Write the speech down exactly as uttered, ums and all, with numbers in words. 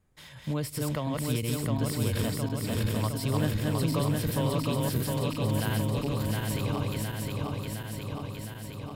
muss das Ganze direkt untersuchen. Informationen zum ganzen Vorgehen auf online punkt c h.